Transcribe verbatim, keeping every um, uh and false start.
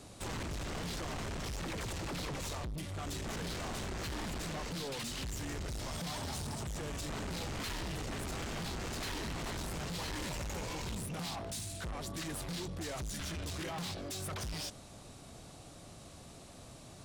Nikt nam nie przegra. Na broń, żyjemy w pachmana. Każdy jest w grupie, a życie to gra. Zacisz